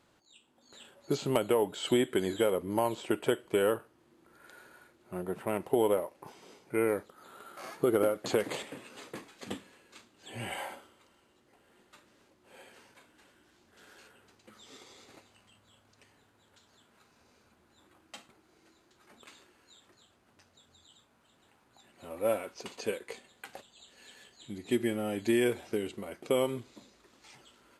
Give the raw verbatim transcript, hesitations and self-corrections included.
This is my dog Sweep, and he's got a monster tick there. I'm going to try and pull it out. There. Look at that tick. Yeah. Now that's a tick. And to give you an idea, there's my thumb.